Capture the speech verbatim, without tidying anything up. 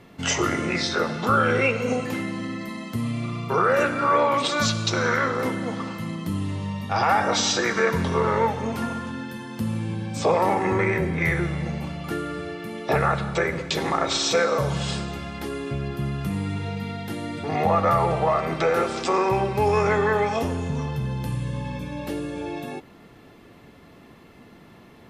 Trees to bring red roses too. I see them bloom for me and you. And I think to myself, what a wonderful world.